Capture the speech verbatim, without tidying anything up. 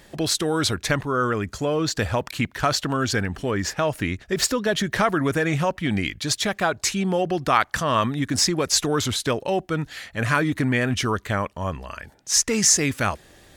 Mobile stores are temporarily closed to help keep customers and employees healthy. They've still got you covered with any help you need. Just check out T Mobile dot com. You can see what stores are still open and how you can manage your account online. Stay safe out.